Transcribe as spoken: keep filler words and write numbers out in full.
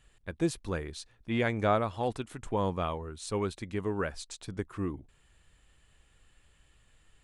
At this place, the Angara halted for twelve hours so as to give a rest to the crew.